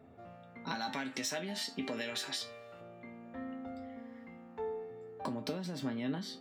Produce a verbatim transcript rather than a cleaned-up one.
a la par que sabias y poderosas. Como todas las mañanas,